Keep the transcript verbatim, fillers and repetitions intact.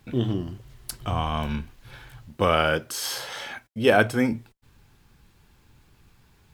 Mm-hmm. Um, but yeah, I think